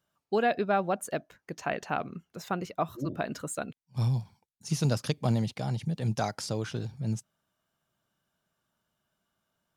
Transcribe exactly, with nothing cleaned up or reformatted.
oder über WhatsApp geteilt haben. Das fand ich auch oh. super interessant. Wow. Siehst du, das kriegt man nämlich gar nicht mit im Dark Social, wenn es